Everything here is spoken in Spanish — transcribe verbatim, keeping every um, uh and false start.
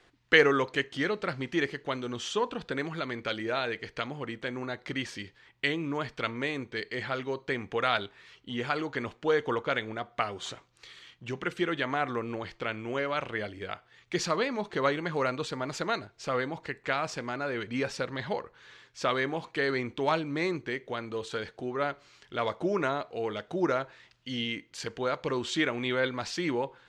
Pero lo que quiero transmitir es que cuando nosotros tenemos la mentalidad de que estamos ahorita en una crisis, en nuestra mente es algo temporal y es algo que nos puede colocar en una pausa. Yo prefiero llamarlo nuestra nueva realidad, que sabemos que va a ir mejorando semana a semana. Sabemos que cada semana debería ser mejor. Sabemos que eventualmente cuando se descubra la vacuna o la cura y se pueda producir a un nivel masivo,